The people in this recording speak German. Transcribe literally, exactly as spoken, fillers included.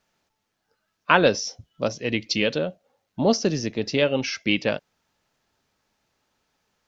Alles, was er diktierte, musste die Sekretärin später